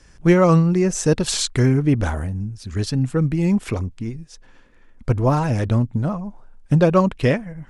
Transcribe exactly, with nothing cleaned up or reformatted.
We are only a set of scurvy barons, risen from being flunkies. But why, I don't know, and I don't care.